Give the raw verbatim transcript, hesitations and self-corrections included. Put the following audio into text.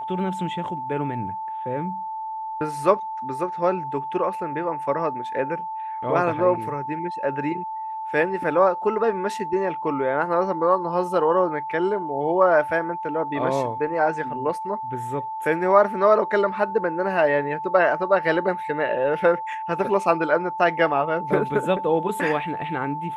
الدكتور نفسه مش هياخد باله منك، فاهم؟ بالظبط بالظبط، هو الدكتور اصلا بيبقى مفرهد مش قادر، اه ده واحنا بنبقى حقيقي. مفرهدين مش قادرين، فاهمني؟ فاللي هو كله بقى بيمشي الدنيا لكله، يعني احنا مثلا بنقعد نهزر ورا ونتكلم، وهو فاهم انت اللي هو بيمشي اه الدنيا عايز يخلصنا، بالظبط. فاهمني؟ هو عارف ان هو لو كلم حد مننا ه- يعني هتبقى هتبقى غالبا خناقه، يعني فاهم؟ هتخلص عند الامن بتاع الجامعه، فاهم؟ آه، بالظبط. هو بص، هو احنا احنا عندي